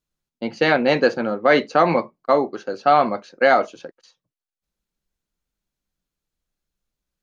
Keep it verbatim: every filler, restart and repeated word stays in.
Ning see on nende sõnul vaid sammu kaugusel saamaks reaalsuseks.